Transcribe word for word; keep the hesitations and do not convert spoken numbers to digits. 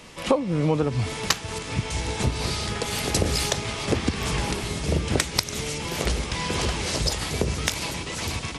Oh, mi modelo.